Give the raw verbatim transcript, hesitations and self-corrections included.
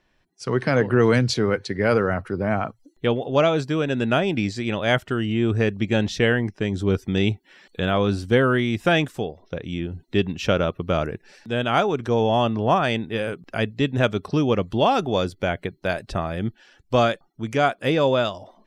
So we kind of grew into it together after that. You know, what I was doing in the nineties, you know, after you had begun sharing things with me, and I was very thankful that you didn't shut up about it. Then I would go online. Uh, I didn't have a clue what a blog was back at that time, but we got A O L.